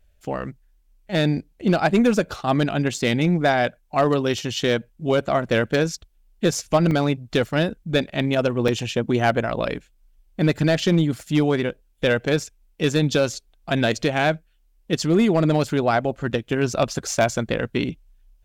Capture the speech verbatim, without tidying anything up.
form. And, you know, I think there's a common understanding that our relationship with our therapist is fundamentally different than any other relationship we have in our life. And the connection you feel with your therapist isn't just a nice to have. It's really one of the most reliable predictors of success in therapy.